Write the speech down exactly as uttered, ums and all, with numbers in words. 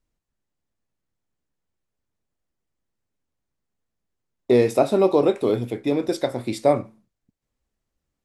Eh, estás en lo correcto, efectivamente es Kazajistán.